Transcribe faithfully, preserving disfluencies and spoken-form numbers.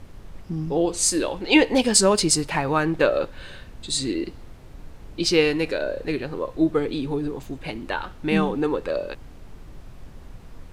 嗯、哦，是哦，因为那个时候其实台湾的，就是一些那个那个叫什么 Uber E 或者什么 Food Panda 没有那么的。嗯